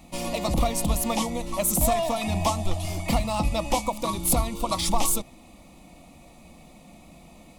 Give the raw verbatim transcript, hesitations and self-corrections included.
Ey, was weißt du, mein Junge? Es ist Zeit für einen Wandel. Keiner hat mehr Bock auf deine Zeilen voller Schwachsinn.